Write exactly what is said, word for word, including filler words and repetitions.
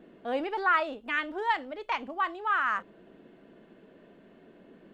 เอ้ยไม่เป็นไรงานเพื่อนไม่ได้แต่งทุกวันนี่หว่า